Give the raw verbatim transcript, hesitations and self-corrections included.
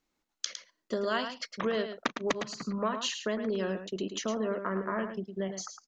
The liked group was much friendlier to each other and argued less.